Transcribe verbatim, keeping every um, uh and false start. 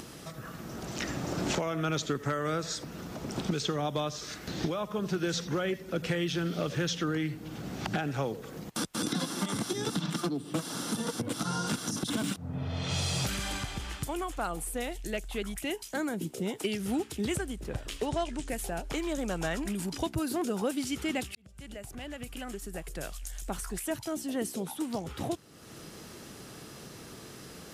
Foreign Minister Peres, Mister Abbas, welcome to this great occasion of history and hope. On en parle, c'est l'actualité, un invité, et vous, les auditeurs. Aurore Boukassa et Myri Maman, nous vous proposons de revisiter l'actualité de la semaine avec l'un de ses acteurs. Parce que certains sujets sont souvent trop